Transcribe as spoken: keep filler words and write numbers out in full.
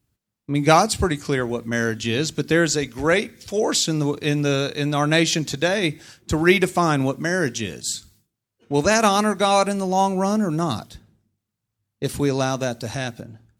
I mean, God's pretty clear what marriage is, but there's a great force in the in the in our nation today to redefine what marriage is. Will that honor God in the long run or not, if we allow that to happen?